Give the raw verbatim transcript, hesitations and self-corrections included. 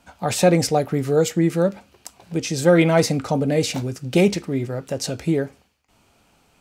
are settings like reverse reverb, which is very nice in combination with gated reverb that's up here.